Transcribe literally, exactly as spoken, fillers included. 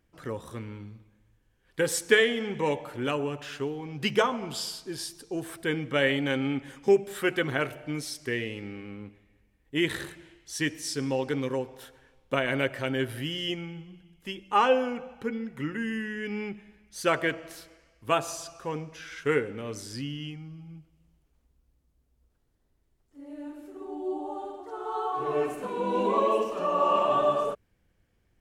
Prochen. Der Steinbock lauert schon, die Gams ist auf den Beinen, hupfet im harten Stein. Ich sitze morgenrot bei einer Kanne Wien, die Alpen glühen, saget, was konnt schöner sehen? Der Frohtag, der Frohtag.